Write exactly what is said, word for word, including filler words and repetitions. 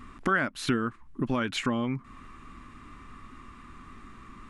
"Perhaps, sir," replied Strong.